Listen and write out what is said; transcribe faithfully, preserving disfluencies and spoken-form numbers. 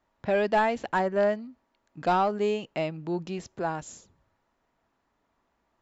Paradise Island Gul LINK and Bugis Plus